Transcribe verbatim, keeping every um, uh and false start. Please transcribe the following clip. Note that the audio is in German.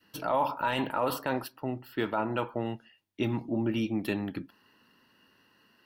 auch ein Ausgangspunkt für Wanderungen im umliegenden Gebiet.